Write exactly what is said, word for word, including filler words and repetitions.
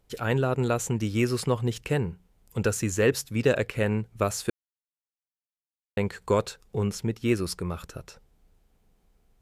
einladen lassen, die Jesus noch nicht kennen, und dass sie selbst wiedererkennen, was für ein Geschenk Gott uns mit Jesus gemacht hat.